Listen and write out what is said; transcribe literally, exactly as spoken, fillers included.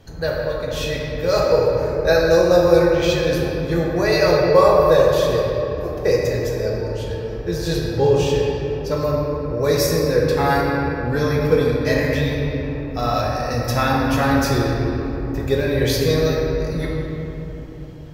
that fucking shit go. That low level energy shit is, you're way above that shit. Don't pay attention to that bullshit. It's just bullshit. Someone wasting their time, really putting energy uh, and time trying to, to get under your skin. Like,